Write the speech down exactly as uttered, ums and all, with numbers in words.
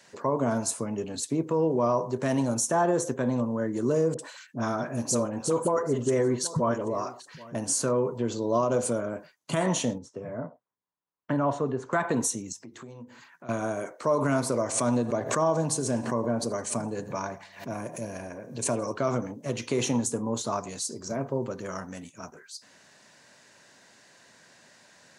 programs for Indigenous people. Well, depending on status, depending on where you live, uh, and so on and so forth, it varies quite a lot. And so there's a lot of uh, tensions there. And also discrepancies between uh, programs that are funded by provinces and programs that are funded by uh, uh, the federal government. Education is the most obvious example, but there are many others.